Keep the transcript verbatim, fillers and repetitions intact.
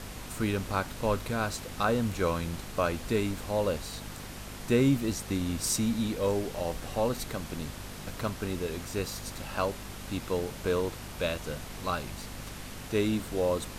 Freedom Pact podcast, I am joined by Dave Hollis. Dave is the C E O of Hollis Company, a company that exists to help people build better lives. Dave was